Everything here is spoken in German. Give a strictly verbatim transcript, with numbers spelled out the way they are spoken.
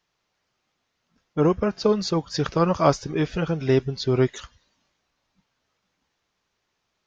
Robertson zog sich danach aus dem öffentlichen Leben zurück.